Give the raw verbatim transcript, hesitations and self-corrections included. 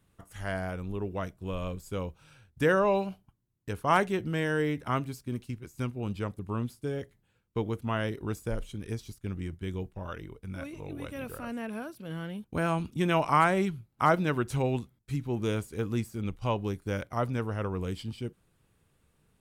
hat and little white gloves. So Daryl, if I get married, I'm just going to keep it simple and jump the broomstick. But with my reception, it's just going to be a big old party in that well, little we wedding dress. We got to find that husband, honey. Well, you know, I, I've never told people this, at least in the public, that I've never had a relationship.